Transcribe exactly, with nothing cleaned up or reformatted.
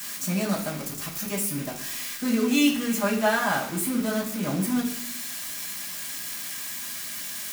쟁여놨던 것을 다 풀겠습니다. 그 여기 그 저희가 웃음이 묻어나서 영상을